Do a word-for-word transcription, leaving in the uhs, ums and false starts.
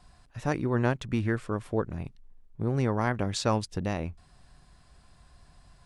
I thought you were not to be here for a fortnight. We only arrived ourselves today.